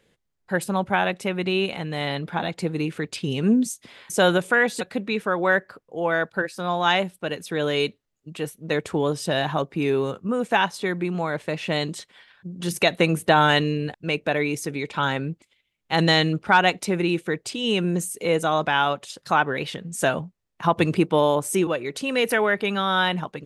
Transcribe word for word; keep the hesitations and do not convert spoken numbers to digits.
personal productivity and then productivity for teams. So the first, it could be for work or personal life, but it's really just their tools to help you move faster, be more efficient, just get things done, make better use of your time. And then productivity for teams is all about collaboration. So helping people see what your teammates are working on, helping